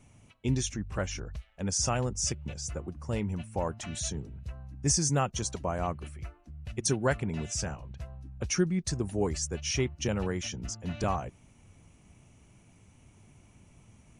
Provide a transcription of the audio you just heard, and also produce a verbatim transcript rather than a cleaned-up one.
industry pressure, and a silent sickness that would claim him far too soon. This is not just a biography. It's a reckoning with sound, a tribute to the voice that shaped generations and died